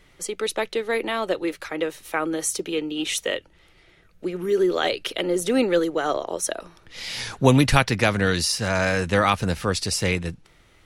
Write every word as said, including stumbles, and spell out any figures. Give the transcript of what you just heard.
perspective right now, that we've kind of found this to be a niche that we really like and is doing really well also. When we talk to governors, uh, they're often the first to say that